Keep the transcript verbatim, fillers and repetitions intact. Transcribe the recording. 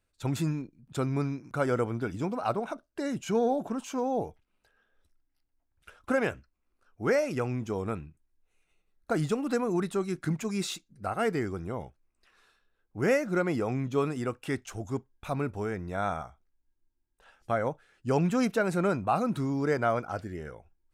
정신 전문가 여러분들, 이 정도면 아동학대죠. 그렇죠. 그러면 왜 영조는, 그러니까 이 정도 되면 우리 쪽이 금쪽이 시, 나가야 되거든요. 왜 그러면 영조는 이렇게 조급함을 보였냐. 봐요. 영조 입장에서는 마흔둘에 낳은 아들이에요.